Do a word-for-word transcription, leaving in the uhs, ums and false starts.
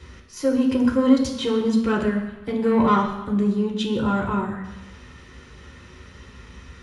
So he concluded to join his brother and go off on the U G R R.